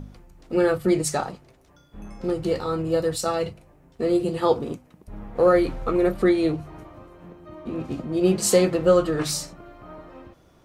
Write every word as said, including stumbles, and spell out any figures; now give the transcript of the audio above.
I'm gonna free this guy. I'm gonna get on the other side. Then you can help me. Alright, I'm gonna free you. You, you need to save the villagers.